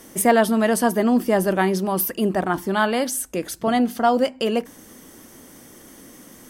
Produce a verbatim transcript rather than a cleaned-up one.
Pese a las numerosas denuncias de organismos internacionales que exponen fraude electoral